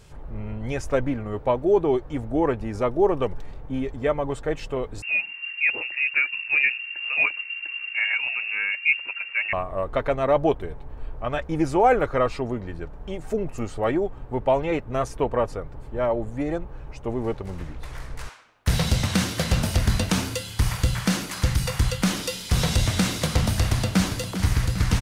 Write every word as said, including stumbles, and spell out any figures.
нестабильную погоду и в городе, и за городом. И я могу сказать, что как она работает. Она и визуально хорошо выглядит, и функцию свою выполняет на сто процентов. Я уверен, что вы в этом убедитесь.